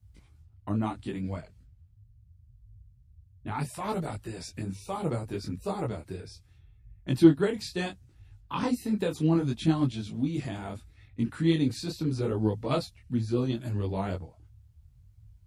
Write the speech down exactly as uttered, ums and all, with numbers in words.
are not getting wet. Now, I thought about this and thought about this and thought about this. And to a great extent, I think that's one of the challenges we have in creating systems that are robust, resilient, and reliable.